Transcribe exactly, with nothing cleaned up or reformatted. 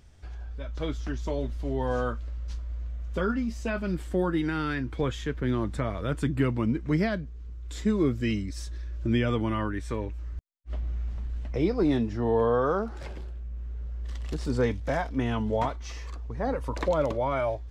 That poster sold for thirty-seven forty-nine plus shipping on top. That's a good one. We had two of these and the other one already sold. Alien drawer. This is a Batman watch. We had it for quite a while.